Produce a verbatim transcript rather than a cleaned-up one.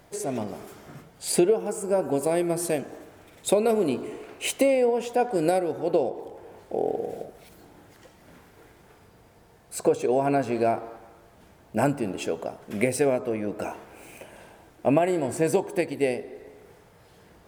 様がするはずがございません。そんなふうに否定をしたくなるほど、少しお話が何て言うんでしょうか、下世話というか、あまりにも世俗的で